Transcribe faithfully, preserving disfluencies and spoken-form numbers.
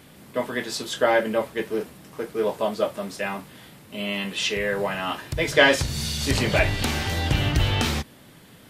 Don't forget to subscribe, and don't forget to click the little thumbs up, thumbs down, and share. Why not? Thanks, guys. See you soon. Bye.